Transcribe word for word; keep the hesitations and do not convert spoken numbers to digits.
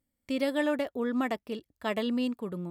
തിരകളുടെ ഉൾമടക്കിൽ കടൽമീൻ കുടുങ്ങും